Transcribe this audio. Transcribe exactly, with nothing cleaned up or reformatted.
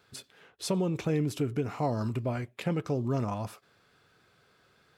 Someone claims to have been harmed by chemical runoff.